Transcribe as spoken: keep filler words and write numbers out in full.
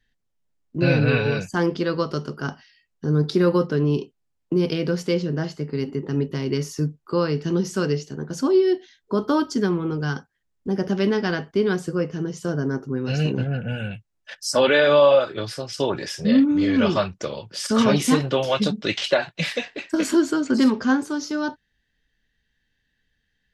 で、あの、さんキロごととか、あの、キロごとに、ね、エイドステーション出してくれてたみたいですっごい楽しそうでした。なんかそういうご当地のものが、なんか食べながらっていうのはすごい楽しそうだなと思いましたね。うんうんうん。それは良さそうですね。三浦うん。半島。そう、海鮮丼はちょっと行きたい。そうそうそうそう、でも乾燥し終わっ